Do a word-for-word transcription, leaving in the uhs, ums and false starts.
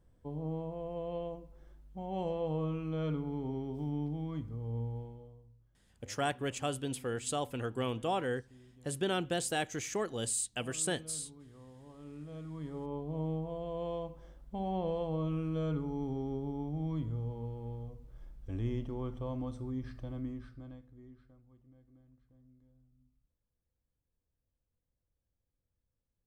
Attract rich husbands for herself and her grown daughter has been on Best Actress shortlists ever since.